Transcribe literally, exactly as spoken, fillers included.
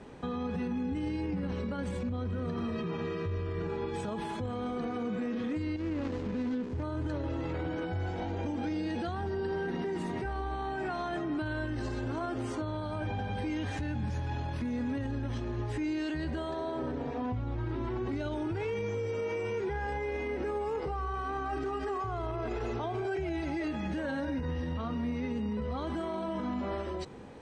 منيح بس مضى صفى بالريح بالفضا وبيضل تذكار عن مشهد صار في خبز في ملح في رضا يومي ليل وبعده نهار عمري قدامي عم ينقضى